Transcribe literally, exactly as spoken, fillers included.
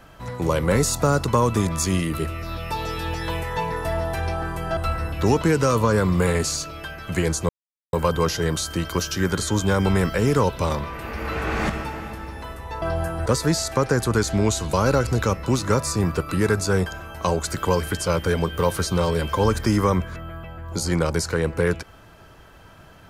lai mēs spētu baudīt dzīvi. To piedāvājam mēs, viens no vadošajiem stikla šķiedras uzņēmumiem Eiropā. Tas viss pateicoties mūsu vairāk nekā pusgadsimta pieredzei, augsti kvalificētajam un profesionālajam kolektīvam, zinātniskajiem pētījumiem